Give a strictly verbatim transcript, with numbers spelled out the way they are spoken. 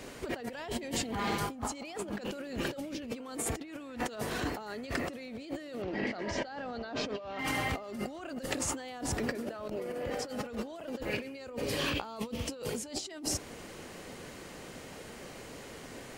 Фотографии очень интересно, которые к тому же демонстрируют а, некоторые виды там, старого нашего а, города Красноярска, когда он центра города, к примеру. А вот зачем